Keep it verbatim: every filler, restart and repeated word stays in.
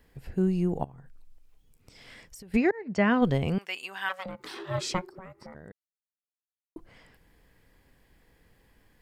of who you are. So if you're doubting that you have an Akashic record,